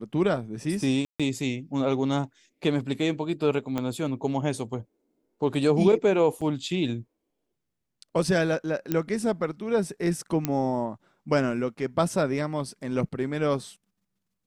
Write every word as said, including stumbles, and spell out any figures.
¿Lecturas, decís? Sí, sí, sí. Un- algunas que me expliqué un poquito de recomendación, ¿cómo es eso, pues? Porque yo jugué, Y, pero full chill. o sea, la- la- lo que es aperturas es como, bueno, lo que pasa, digamos, en los primeros